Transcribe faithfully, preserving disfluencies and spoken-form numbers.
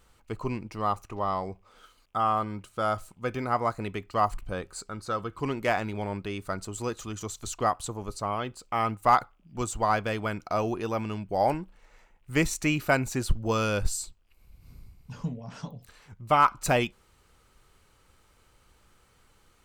they couldn't draft well, and they didn't have like any big draft picks, and so they couldn't get anyone on defense. It was literally just for scraps of other sides, and that was why they went oh eleven and one. This defense is worse. Wow. That take